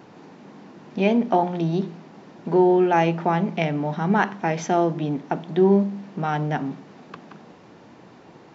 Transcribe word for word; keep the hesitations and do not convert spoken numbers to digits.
Ian Ong Li, Goh Lay Kuan and Muhamad Faisal Bin Abdul Manap